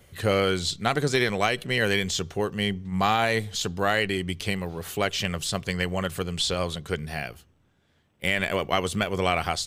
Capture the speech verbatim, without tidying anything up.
because not because they didn't like me or they didn't support me. My sobriety became a reflection of something they wanted for themselves and couldn't have. And I was met with a lot of hostility.